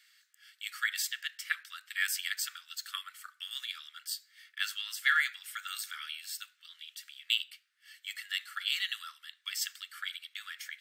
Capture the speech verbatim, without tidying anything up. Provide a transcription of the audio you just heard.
You create a snippet template that has the X M L that's common for all the elements, as well as variable for those values that will need to be unique. You can then create a new element by simply creating a new entry